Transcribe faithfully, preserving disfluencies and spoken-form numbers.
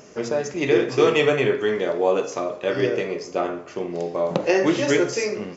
Precisely, don't don't even need to bring their wallets out. Everything yeah. is done through mobile. And which here's brings, the thing. Mm.